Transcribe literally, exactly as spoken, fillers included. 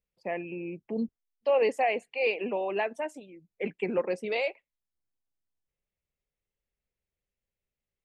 O sea, el punto de esa es que lo lanzas y el que lo recibe